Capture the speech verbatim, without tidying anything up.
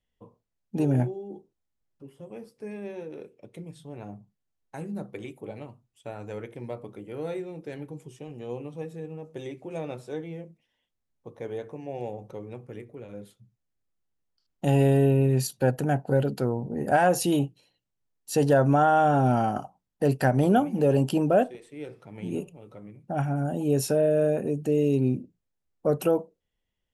Dime. Tú, tú sabes de... ¿A qué me suena? Hay una película, ¿no? O sea, de Breaking Bad, porque yo ahí donde tenía mi confusión. Yo no sabía si era una película o una serie, porque había como que había una película de eso. Eh, espérate, me acuerdo. Eh, Ah, sí. Se llama El El Camino de camino. Breaking Bad. Sí, sí, el camino, Y, el camino. ajá, y esa es del otro.